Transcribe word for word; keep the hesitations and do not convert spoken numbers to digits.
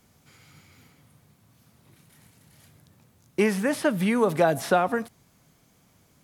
Is this a view of God's sovereignty?